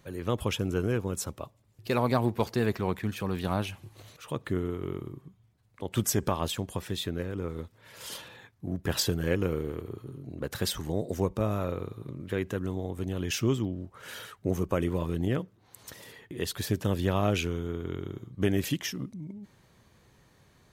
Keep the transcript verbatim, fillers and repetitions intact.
Les vingt prochaines années vont être sympas. Quel regard vous portez avec le recul sur le virage ? Je crois que dans toute séparation professionnelle euh, ou personnelle, euh, bah, très souvent, on ne voit pas euh, véritablement venir les choses ou, ou on ne veut pas les voir venir. Est-ce que c'est un virage euh, bénéfique ? Je...